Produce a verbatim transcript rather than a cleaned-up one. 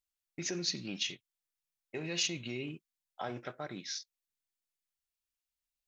Pensa no seguinte, eu já cheguei a ir para Paris.